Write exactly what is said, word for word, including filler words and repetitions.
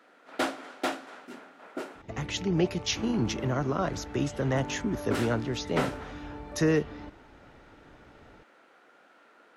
Actually make a change in our lives based on that truth that we understand. To